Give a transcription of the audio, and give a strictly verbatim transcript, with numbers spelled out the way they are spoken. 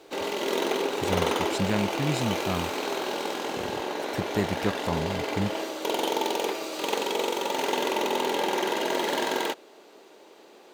그중에 또 긴장이 풀리시니까 그때 느꼈던 근...